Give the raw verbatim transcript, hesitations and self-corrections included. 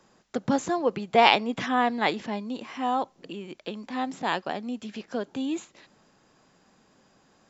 the person will be there anytime like if I need help in in times like I got any difficulties